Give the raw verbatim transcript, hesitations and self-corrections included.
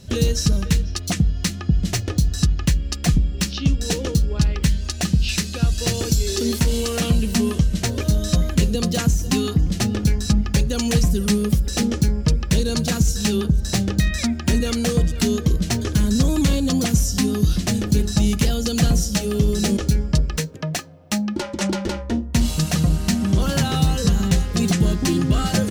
play some. Twenty-four around the boat, make them just go, make them raise the roof, make them just low, make them know the coco. I know mind them last yo, get the girls them dance yo. No. Hola hola, we popping bottle